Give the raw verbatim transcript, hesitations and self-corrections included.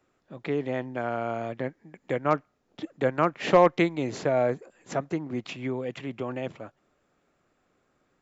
Okay, then uh, the the not the not sure thing is uh, something which you actually don't have lah.